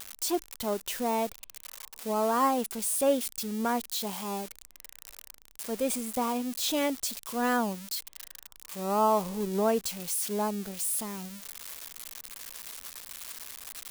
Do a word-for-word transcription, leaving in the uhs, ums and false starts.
tiptoe tread, while I for safety march ahead. For this is that enchanted ground, where all who loiter slumber sound.